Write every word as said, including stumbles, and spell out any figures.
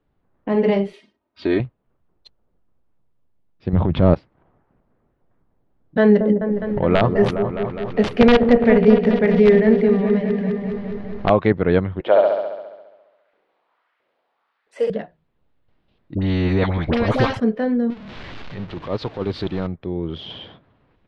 Andrés, Sí, sí me escuchabas. Andrés, Hola. es, es que me te perdí, te perdí durante un momento. Ah, ok, pero ya me escuchabas. Sí, ya. Y digamos, en tu ¿Qué me caso, estabas contando? en tu caso, ¿cuáles serían tus,